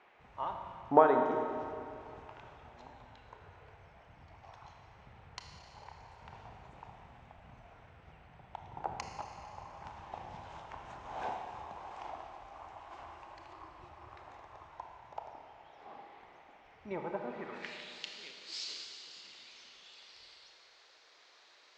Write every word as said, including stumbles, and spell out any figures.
А? Маленький. Не, фотографируй.